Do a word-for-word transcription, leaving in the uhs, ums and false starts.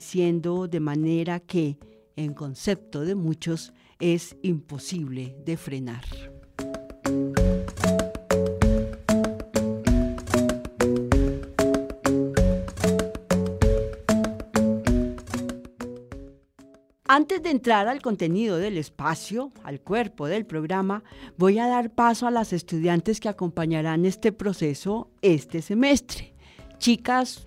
siendo de manera que, en concepto de muchos, es imposible de frenar. Antes de entrar al contenido del espacio, al cuerpo del programa, voy a dar paso a las estudiantes que acompañarán este proceso este semestre. Chicas,